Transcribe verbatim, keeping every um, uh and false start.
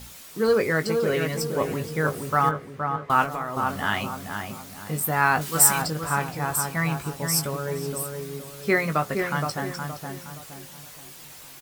really what you're articulating is what we hear from, from a lot of our alumni, is that listening to the podcast, hearing people's stories, hearing about the content,